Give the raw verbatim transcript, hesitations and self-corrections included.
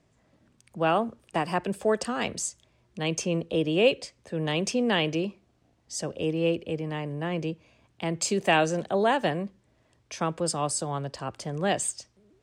Well, that happened four times, nineteen eighty-eight through nineteen ninety, so eighty-eight, eighty-nine, and ninety, and two thousand eleven, Trump was also on the top ten list.